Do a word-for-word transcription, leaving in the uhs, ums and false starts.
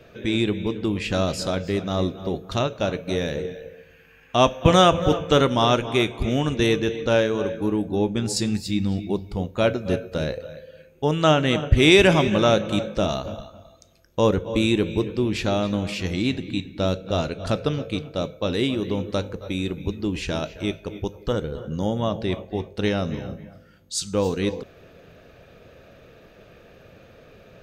पीर बुद्धू शाह साडे नाल धोखा कर गया है, अपना पुत्र मार के खून दे दिता है और गुरु गोबिंद सिंह जी नूं उत्थों कढ़ दिता है। उन्होंने फिर हमला किया और पीर बुद्धू शाह नूं शहीद किया, घर खत्म किया। भले ही उदों तक पीर बुद्धू शाह एक पुत्र नौवां ते पोतरियां नूं सडौरे